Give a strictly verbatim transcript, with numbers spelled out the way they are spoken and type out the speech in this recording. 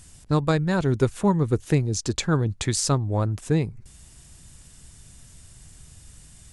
Now by matter the form of a thing is determined to some one thing.